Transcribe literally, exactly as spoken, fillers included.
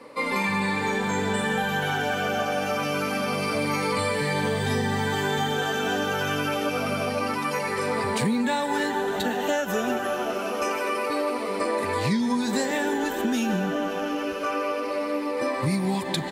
Dreamed I went to heaven and you were there with me. We walked